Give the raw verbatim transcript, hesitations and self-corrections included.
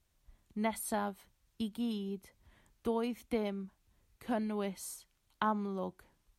Nesaf i gyd, doedd dim cynnwys amlwg.